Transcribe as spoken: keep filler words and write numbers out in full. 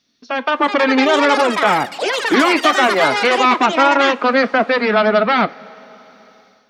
Esta etapa preliminar de la vuelta. Luis Ocaña, ¿qué va a pasar con esta serie? La de verdad.